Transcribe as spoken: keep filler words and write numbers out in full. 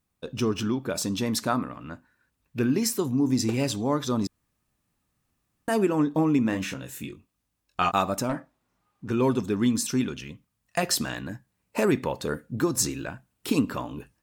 George Lucas and James Cameron, the list of movies he has worked on is... I will only mention a few. Avatar, The Lord of the Rings trilogy, X-Men, Harry Potter, Godzilla, King Kong,